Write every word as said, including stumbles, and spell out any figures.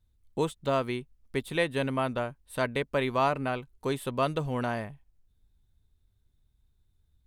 ਉਸ ਦਾ ਵੀ ਪਿਛਲੇ ਜਨਮਾਂ ਦਾ ਸਾਡੇ ਪਰਿਵਾਰ ਨਾਲ ਕੋਈ ਸਬੰਧ ਹੋਣਾ ਐ.